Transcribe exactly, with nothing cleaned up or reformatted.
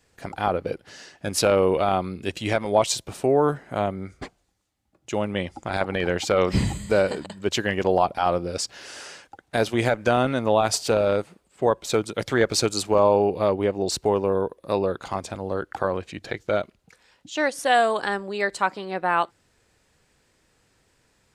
come out of it. And so um, if you haven't watched this before, um, join me. I haven't either. So that, but you're going to get a lot out of this. As we have done in the last uh, four episodes, or three episodes as well, uh, we have a little spoiler alert, content alert. Carl, if you take that. Sure. So um, we are talking about